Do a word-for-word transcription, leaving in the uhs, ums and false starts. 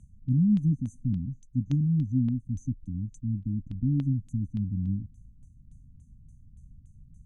When all this is finished, the general rule for shipyards will be to build and safely the new.